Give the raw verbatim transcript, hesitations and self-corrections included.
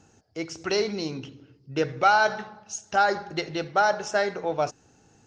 explaining the bad side, the, the bad side of a